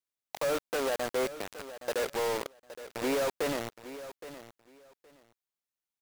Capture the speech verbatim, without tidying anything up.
close the renovation, that it will reopen and reopen and reopen and